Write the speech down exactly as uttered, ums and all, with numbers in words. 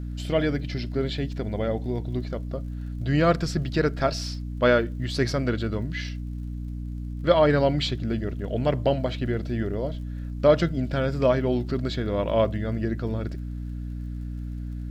Avustralya'daki çocukların şey kitabında, bayağı okulu okulu kitapta. Dünya haritası bir kere ters. Bayağı yüz seksen derece dönmüş. Ve aynalanmış şekilde görünüyor. Onlar bambaşka bir haritayı görüyorlar. Daha çok internete dahil olduklarında şey diyorlar. Aa, dünyanın geri kalan haritası.